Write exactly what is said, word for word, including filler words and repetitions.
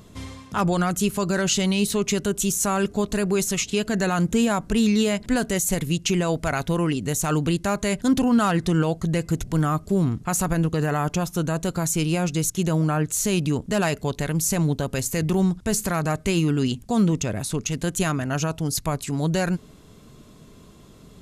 Abonații Făgărășenei societății Salco trebuie să știe că de la întâi aprilie plătesc serviciile operatorului de salubritate într-un alt loc decât până acum. Asta pentru că de la această dată caseria își deschide un alt sediu. De la Ecoterm se mută peste drum, pe strada Teiului. Conducerea societății a amenajat un spațiu modern